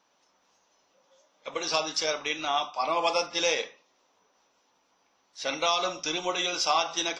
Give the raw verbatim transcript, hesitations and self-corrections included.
எப்படி சாதிச்சார் அப்படின்னா, பரமபதத்திலே சென்றாலும் திருமுடியில் சாத்தின